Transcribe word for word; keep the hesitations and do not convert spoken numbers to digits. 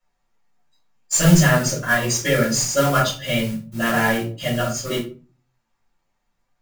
Sometimes I experience so much pain that I cannot sleep.